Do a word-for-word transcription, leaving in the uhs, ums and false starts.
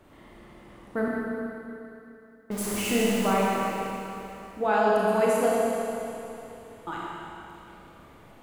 should write while the voiceless